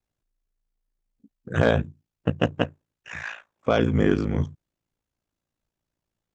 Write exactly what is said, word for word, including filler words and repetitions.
É, faz mesmo.